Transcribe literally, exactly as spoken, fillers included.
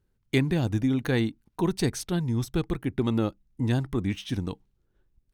എന്റെ അതിഥികൾക്കായി കുറച്ച് extra news paper കിട്ടുമെന്ന് ഞാൻ പ്രതീക്ഷിച്ചിരുന്നു.